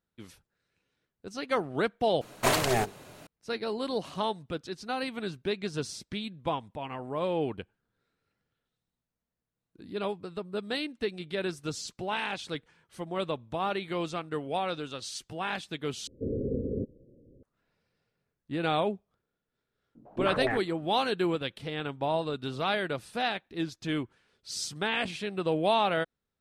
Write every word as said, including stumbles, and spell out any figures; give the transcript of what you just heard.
It's like a ripple. Yeah. It's like a little hump. It's, it's not even as big as a speed bump on a road. You know, the, the main thing you get is the splash. Like, from where the body goes underwater, there's a splash that goes... You know? But I think what you want to do with a cannonball, the desired effect, is to smash into the water